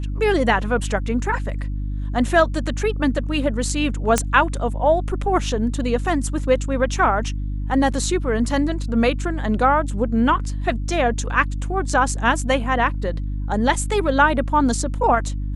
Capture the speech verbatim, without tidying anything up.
merely that of obstructing traffic, and felt that the treatment that we had received was out of all proportion to the offence with which we were charged, and that the superintendent, the matron, and guards would not have dared to act towards us as they had acted, unless they relied upon the support